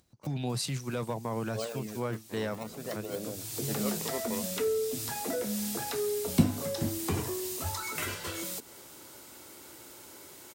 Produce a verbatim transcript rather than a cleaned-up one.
Du coup, moi aussi, je voulais avoir ma relation, ouais, tu vois, je voulais avancer dans ma vie.